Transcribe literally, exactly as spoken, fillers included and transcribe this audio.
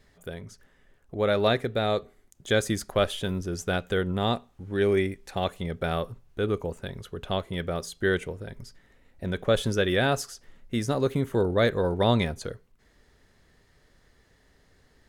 things. What I like about Jesse's questions is that they're not really talking about biblical things. We're talking about spiritual things. And the questions that he asks, he's not looking for a right or a wrong answer.